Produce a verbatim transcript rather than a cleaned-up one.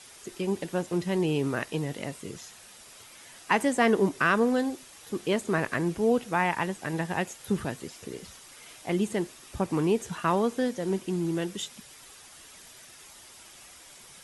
irgendetwas unternehmen, erinnert er sich. Als er seine Umarmungen zum ersten Mal anbot, war er alles andere als zuversichtlich. Er ließ sein Portemonnaie zu Hause, damit ihn niemand bestieg.